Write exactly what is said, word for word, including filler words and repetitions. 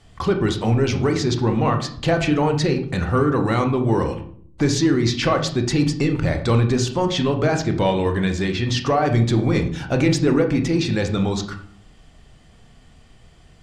Clippers owner's racist remarks captured on tape and heard around the world. The series charts the tape's impact on a dysfunctional basketball organization striving to win against their reputation as the most